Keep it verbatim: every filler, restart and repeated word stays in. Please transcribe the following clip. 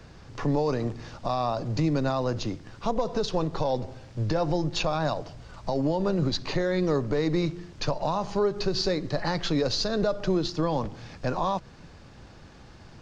promoting uh, demonology. How about this one called Devil Child? A woman who's carrying her baby to offer it to Satan, to actually ascend up to his throne and offer